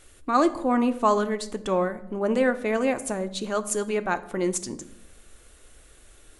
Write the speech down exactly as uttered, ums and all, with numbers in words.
Molly Corney followed her to the door, and when they were fairly outside, she held Sylvia back for an instant.